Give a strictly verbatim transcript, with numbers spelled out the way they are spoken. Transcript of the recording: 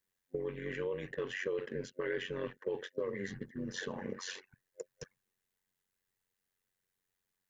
who will usually tell short, inspirational folk stories between songs.